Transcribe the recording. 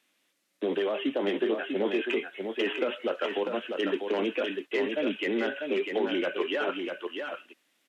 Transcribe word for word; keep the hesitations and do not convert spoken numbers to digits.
donde básicamente lo que hacemos es que estas plataformas electrónicas entran y tienen una obligatoriedad, obligatoriedad